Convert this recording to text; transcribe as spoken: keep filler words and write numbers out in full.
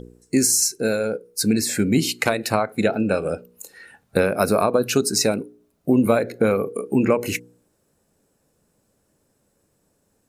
ist äh, zumindest für mich kein Tag wie der andere. Äh, also Arbeitsschutz ist ja ein unweit, äh, unglaublich